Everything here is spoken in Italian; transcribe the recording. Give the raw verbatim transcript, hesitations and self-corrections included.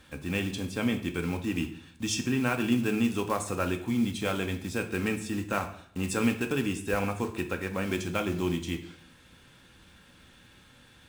Nei licenziamenti per motivi disciplinari l'indennizzo passa dalle quindici alle ventisette mensilità inizialmente previste a una forchetta che va invece dalle dodici